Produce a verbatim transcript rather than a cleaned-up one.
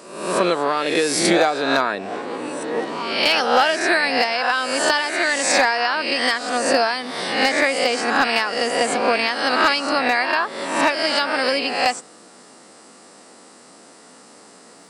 from the Veronicas two thousand nine? Yeah, a lot of touring, Dave. Um, we started our tour in Australia, a big national tour, and Metro Station are coming out with us, they're supporting us, and then we're coming to America to hopefully jump on a really big festival.